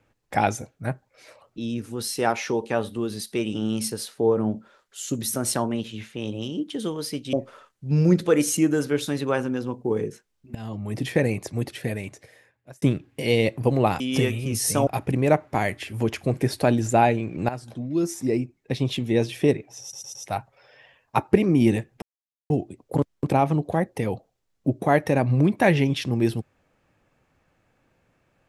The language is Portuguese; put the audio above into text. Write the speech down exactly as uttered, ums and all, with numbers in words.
casa, né? E você achou que as duas experiências foram substancialmente diferentes ou você diz muito parecidas, versões iguais da mesma coisa? Não, muito diferentes, muito diferentes. Assim, é, vamos lá. E Sim, que sim. são A primeira parte, vou te contextualizar em- nas duas e aí a gente vê as diferenças, tá? A primeira, pô, quando eu entrava no quartel, o quarto era muita gente no mesmo